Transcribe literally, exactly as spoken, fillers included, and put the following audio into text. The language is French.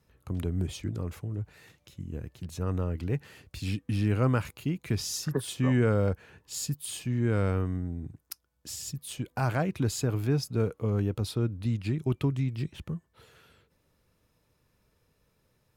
comme de monsieur, dans le fond, là, qui, euh, qui le dit en anglais. Puis j'ai remarqué que si tu, euh, si tu, euh, si tu arrêtes le service de, euh, il appelle ça D J, auto-D J, je pense.